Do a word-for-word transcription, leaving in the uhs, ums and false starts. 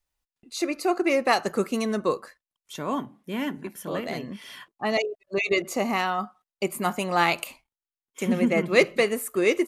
Should we talk a bit about the cooking in the book? Sure. Yeah, absolutely. Then? I know you alluded to how it's nothing like Dinner with Edward, but it's good. It's